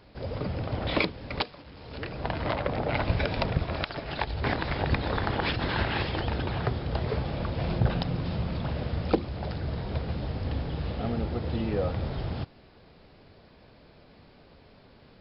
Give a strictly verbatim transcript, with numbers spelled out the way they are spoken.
I'm going to put the uh,